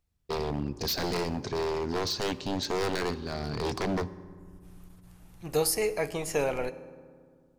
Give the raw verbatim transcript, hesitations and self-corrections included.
eh, te sale entre doce y quince dólares la, el combo. doce a quince dólares.